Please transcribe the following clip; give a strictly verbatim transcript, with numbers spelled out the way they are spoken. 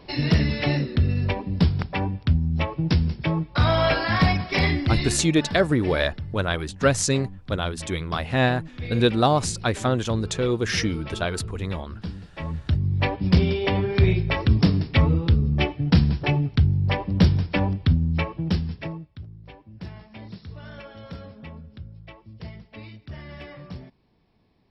I pursued it everywhere, when I was dressing, when I was doing my hair, and at last I found it on the toe of a shoe that I was putting on.